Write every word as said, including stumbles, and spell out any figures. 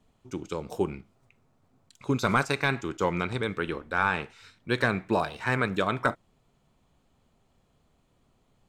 จู่โจมคุณคุณสามารถใช้การจู่โจมนั้นให้เป็นประโยชน์ได้ด้วยการปล่อยให้มันย้อนกลับ